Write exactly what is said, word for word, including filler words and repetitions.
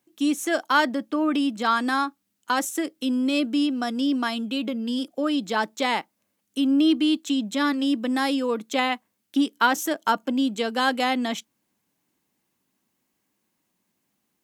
किस हद्द धोड़ी जाना अस इन्ने बी मनी माइंडेड नी होई जाचै, इन्नी बी चीजां नी बनाई ओड़चै कि अस अपनी जगह गै नश्ट